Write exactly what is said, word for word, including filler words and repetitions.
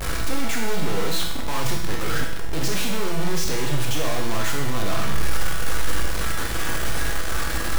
Featuring Lewis, Arthur Picker, executive of the estate of John Marshall Glennon.